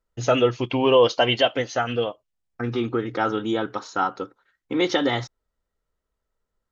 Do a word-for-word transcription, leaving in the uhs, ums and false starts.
pensando al futuro, stavi già pensando anche in quel caso lì al passato. Invece adesso